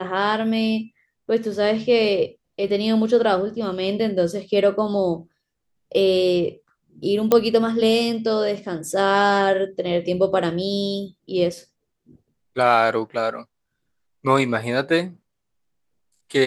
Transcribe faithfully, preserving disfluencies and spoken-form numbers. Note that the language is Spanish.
relajarme, pues tú sabes que he tenido mucho trabajo últimamente, entonces quiero como eh, ir un poquito más lento, descansar, tener tiempo para mí y eso. Claro, claro. No, imagínate